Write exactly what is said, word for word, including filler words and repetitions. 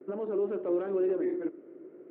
Damos saludos hasta Durango, dígame.